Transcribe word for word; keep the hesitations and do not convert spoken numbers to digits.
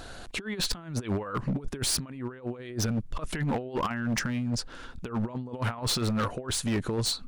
Curious times they were, with their smutty railways and puffing old iron trains, their rum little houses and their horse vehicles,